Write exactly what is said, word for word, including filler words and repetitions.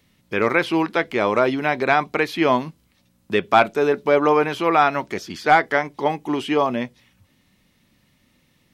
Pero resulta que ahora hay una gran presión de parte del pueblo venezolano que si sacan conclusiones